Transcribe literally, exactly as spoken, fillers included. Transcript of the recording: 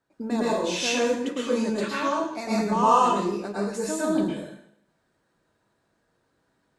metal showed between the top and the body of the cylinder.